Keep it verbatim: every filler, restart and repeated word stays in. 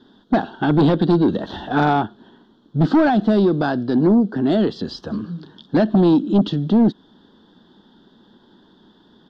Well, I'll be happy to do that. Uh, before I tell you about the new canary system, mm-hmm. let me introduce